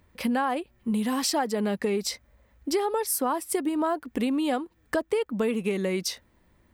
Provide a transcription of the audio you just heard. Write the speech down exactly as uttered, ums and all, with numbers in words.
देखनाइ निराशाजनक अछि जे हमर स्वास्थ्य बीमाक प्रीमियम कतेक बढ़ि गेल अछि।